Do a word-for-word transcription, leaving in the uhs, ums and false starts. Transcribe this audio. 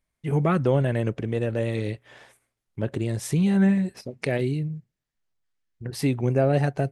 derrubadona, né? No primeiro ela é uma criancinha, né? Só que aí no segundo ela já tá